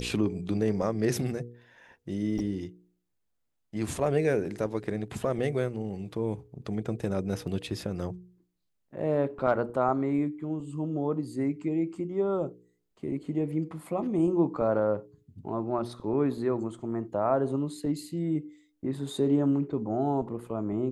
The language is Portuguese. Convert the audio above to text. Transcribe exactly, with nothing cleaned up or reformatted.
estilo do Neymar mesmo, né? E, e o Flamengo, ele tava querendo ir pro Flamengo, né? Não, não tô, não tô muito antenado nessa notícia, não. É, cara, tá meio que uns rumores aí que ele queria, que ele queria vir pro Flamengo, cara, com algumas coisas e alguns comentários. Eu não sei se isso seria muito bom pro Flamengo.